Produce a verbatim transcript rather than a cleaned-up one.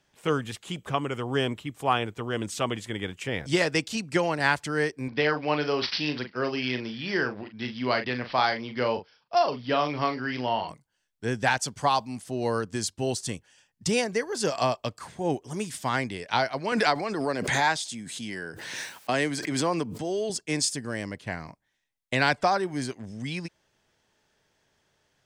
third, just keep coming to the rim, keep flying at the rim, and somebody's going to get a chance. Yeah, they keep going after it, and they're one of those teams, like early in the year, did you identify and you go, oh, young, hungry, long. That's a problem for this Bulls team. Dan, there was a, a, a quote. Let me find it. I, I wanted I wanted to run it past you here. Uh, it was it was on the Bulls Instagram account, and I thought it was really